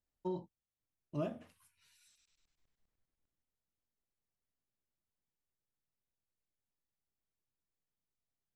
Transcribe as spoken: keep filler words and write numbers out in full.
Oh, ouais.